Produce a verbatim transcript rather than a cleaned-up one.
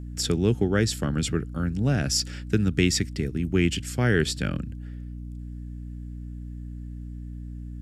so local rice farmers would earn less than the basic daily wage at Firestone.